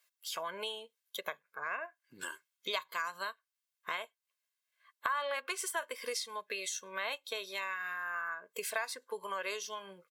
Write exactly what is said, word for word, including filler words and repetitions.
χιόνι κτλ. Ναι. Λιακάδα. Ε. Αλλά επίσης θα τη χρησιμοποιήσουμε και για τη φράση που γνωρίζουν